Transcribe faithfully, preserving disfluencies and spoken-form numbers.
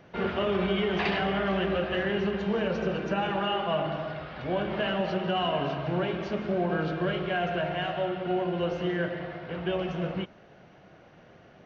Oh, he is down early, but there is a twist to the Diorama. one thousand dollars. Great supporters, great guys to have on board with us here in Billings in the Peak.